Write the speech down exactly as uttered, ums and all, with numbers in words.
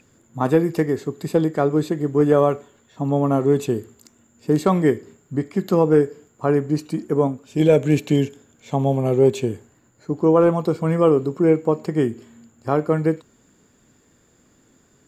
মাঝারি থেকে শক্তিশালী কালবৈশাখী বয়ে যাওয়ার সম্ভাবনা রয়েছে। সেই সঙ্গে বিক্ষিপ্তভাবে ভারী বৃষ্টি এবং শিলাবৃষ্টির সম্ভাবনা রয়েছে। শুক্রবারের মতো শনিবারও দুপুরের পর থেকেই ঝাড়খণ্ডের